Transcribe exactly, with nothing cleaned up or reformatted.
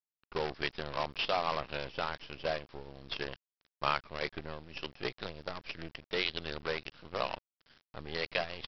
COVID een rampzalige zaak zou zijn voor onze macro-economische ontwikkeling. Het absolute tegendeel bleek het geval. Amerika is